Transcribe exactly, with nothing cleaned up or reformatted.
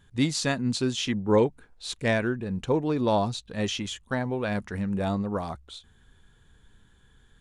These sentences she broke, scattered, and totally lost as she scrambled after him down the rocks.